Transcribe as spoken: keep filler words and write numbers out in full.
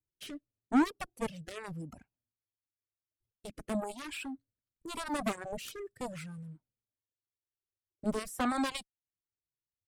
не подтверждала выбор. И потому Яша не ревновала мужчин к их женам. Да и в самом